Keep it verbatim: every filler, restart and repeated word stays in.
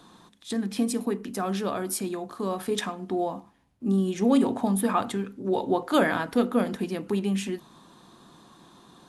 真的天气会比较热，而且游客非常多。你如果有空，最好就是我我个人啊，个个人推荐，不一定是